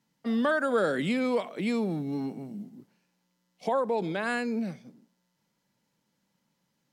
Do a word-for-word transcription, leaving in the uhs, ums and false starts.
a murderer, you, you horrible man.